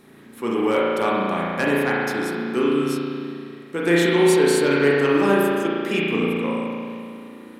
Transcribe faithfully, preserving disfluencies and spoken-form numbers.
for the work done by benefactors and builders, but they should also celebrate the life of the people of God,